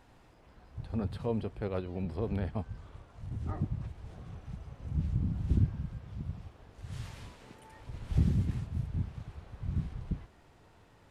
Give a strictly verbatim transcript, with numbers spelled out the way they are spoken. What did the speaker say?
저는 처음 접해가지고 무섭네요.